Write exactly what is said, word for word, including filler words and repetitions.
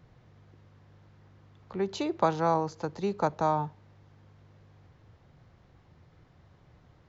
включи пожалуйста три кота